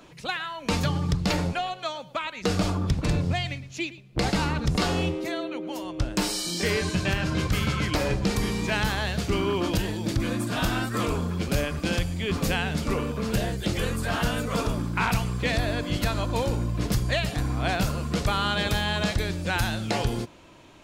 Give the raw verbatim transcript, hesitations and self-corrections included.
Clown, we don't know nobody's wrong. Plain and cheap, I gotta say, he killed a woman. Chasing after me, let the good times roll. Let the good times roll. Let the good times roll. Let the good times roll. I don't care if you're young or old. Yeah, everybody let the good times roll.